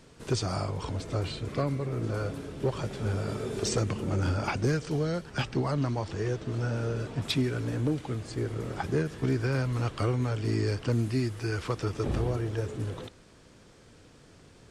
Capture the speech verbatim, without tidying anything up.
تسعة وخمسة عشر سبتمبر وقعت في السابق منها أحداث واحتوى عنا معطيات من تشير أن ممكن تصير أحداث، ولذا من قررنا لتمديد فترة الطوارئ إلى اثنين أكتوبر.